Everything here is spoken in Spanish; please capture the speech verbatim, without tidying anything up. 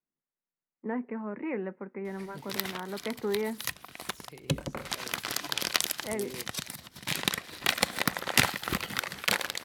No, es que es horrible porque yo no me acuerdo nada de lo que estudié. Sí, exactamente. El, Eh,